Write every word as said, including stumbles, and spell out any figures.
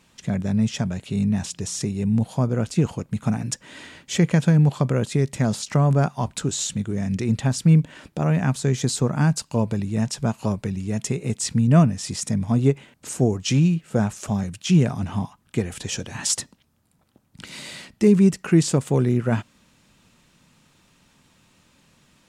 کردن شبکه نسل سه مخابراتی خود می کنند. شرکت های مخابراتی تلسترا و آپتوس می گویند این تصمیم برای افزایش سرعت، قابلیت و قابلیت اطمینان سیستم های فور جی و فایو جی آنها گرفته شده است. دیوید کریستوفولی رهبر